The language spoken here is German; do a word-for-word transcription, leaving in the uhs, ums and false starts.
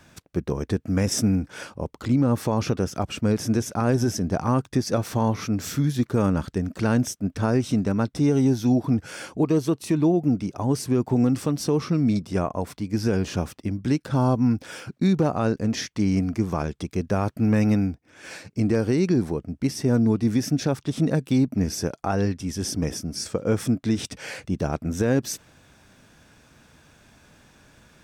bedeutet messen. Ob Klimaforscher das Abschmelzen des Eises in der Arktis erforschen, Physiker nach den kleinsten Teilchen der Materie suchen oder Soziologen die Auswirkungen von Social Media auf die Gesellschaft im Blick haben, überall entstehen gewaltige Datenmengen. In der Regel wurden bisher nur die wissenschaftlichen Ergebnisse all dieses Messens veröffentlicht. Die Daten selbst